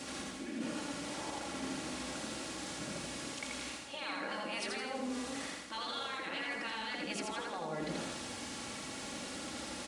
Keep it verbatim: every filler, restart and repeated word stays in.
Hear, O Israel, the Lord our God is one Lord.